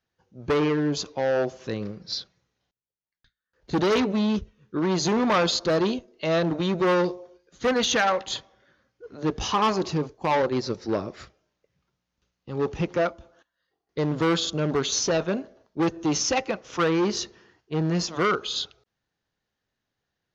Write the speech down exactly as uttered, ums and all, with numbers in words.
bears all things. Today we resume our study, and we will finish out the positive qualities of love. And we'll pick up in verse number seven with the second phrase in this verse.